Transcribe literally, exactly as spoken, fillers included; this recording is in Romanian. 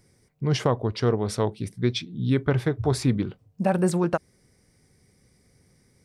nu-și fac o ciorbă sau o chestie. Deci e perfect posibil. Dar dezvolta.